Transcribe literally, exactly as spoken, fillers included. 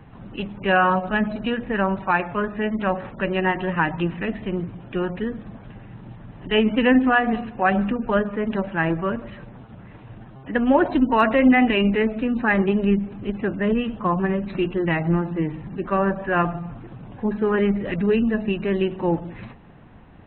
It uh, constitutes around five percent of congenital heart defects in total. The incidence wise is zero point two percent of live births. The most important and the interesting finding is it's a very common as fetal diagnosis, because uh, whosoever is doing the fetal echo